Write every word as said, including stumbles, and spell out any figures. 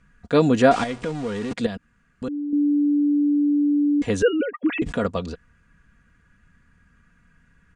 म्हाका म्हज्या आयटम वळेरेंतल्यान हेझल नट कुकीज काडपाक जाय.